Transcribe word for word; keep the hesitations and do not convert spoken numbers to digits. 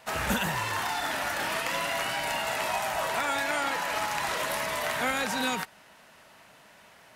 all right, all right. All right, that's enough.